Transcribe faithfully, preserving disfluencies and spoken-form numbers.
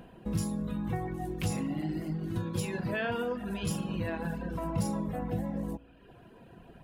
Can you help me out?